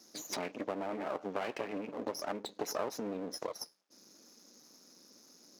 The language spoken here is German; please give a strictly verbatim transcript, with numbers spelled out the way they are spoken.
Zeitübernahme auch weiterhin das Amt des Außenministers.